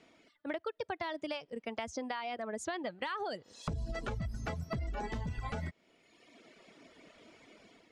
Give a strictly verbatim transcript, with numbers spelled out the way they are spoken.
നമ്മുടെ കുട്ടിപ്പട്ടാളത്തിലെ ഒരു കണ്ടസ്റ്റന്റ് ആയ നമ്മുടെ സ്വന്തം രാഹുൽ.